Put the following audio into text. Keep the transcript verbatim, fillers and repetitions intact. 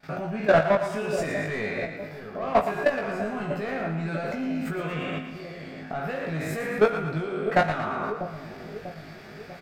envie d'avoir sur ses faits. Or, c'était précisément une terre d'idolâtrie fleurie, avec les sept peuples de Canaan.